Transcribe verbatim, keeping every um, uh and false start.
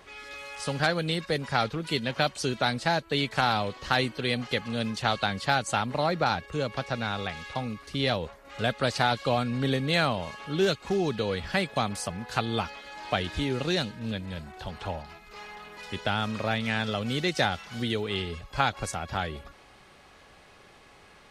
ส่งท้ายวันนี้เป็นข่าวธุรกิจนะครับสื่อต่างชาติตีข่าวไทยเตรียมเก็บเงินชาวต่างชาติสามร้อยบาทเพื่อพัฒนาแหล่งท่องเที่ยวและประชากรมิลเลนเนียลเลือกคู่โดยให้ความสำคัญหลักไปที่เรื่องเงินเงินทองทองติดตามรายงานเหล่านี้ได้จาก วี โอ เอ ภาคภาษาไทย